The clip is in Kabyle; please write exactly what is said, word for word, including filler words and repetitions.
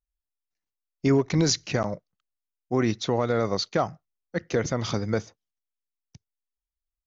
Iwakken azekka ur yettuɣal ara d aẓekka, kkret ad nexdem-t.